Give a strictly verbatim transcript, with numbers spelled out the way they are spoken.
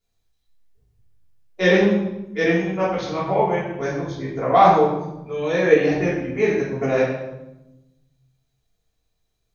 Eres un, eres una persona joven, puedes conseguir trabajo, no deberías deprimirte porque la